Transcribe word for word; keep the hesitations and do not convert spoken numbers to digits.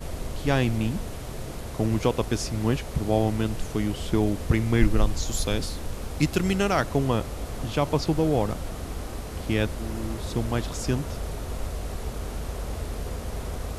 que há em mim, com o J P Simões, que provavelmente foi o seu primeiro grande sucesso, e terminará com a Já Passou da Hora, que é do seu mais recente